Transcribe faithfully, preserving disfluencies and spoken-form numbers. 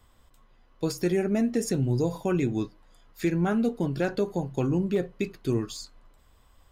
Posteriormente se mudó a Hollywood, firmando contrato con Columbia Pictures.